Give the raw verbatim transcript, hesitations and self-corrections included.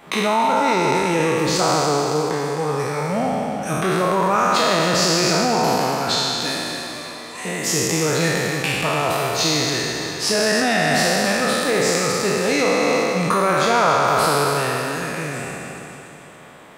chilometri, ero fissato quello di Cremona, ho preso la borraccia e ho messo vita molto per lasciare e sentivo la gente che parlava francese, Seremene, Seremene lo stesso, lo stesso, io incoraggiavo questo Seremene,